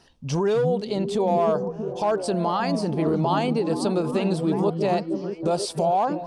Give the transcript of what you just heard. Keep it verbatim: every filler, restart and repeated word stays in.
drilled into our hearts and minds and to be reminded of some of the things we've looked at thus far.